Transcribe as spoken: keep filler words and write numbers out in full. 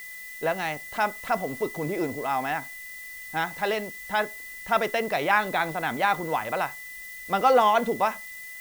แล้วไงถ้าถ้าผมฝึกคุณที่อื่นคุณเอาไหมฮะถ้าเล่นถ้าถ้าไปเต้นไก่ย่างกลางสนามหญ้าคุณไหวปะล่ะมันก็ร้อนถูกปะ